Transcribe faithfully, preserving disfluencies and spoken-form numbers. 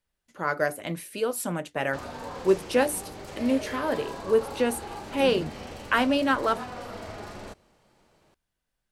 progress and feel so much better with just neutrality, with just, hey, I may not love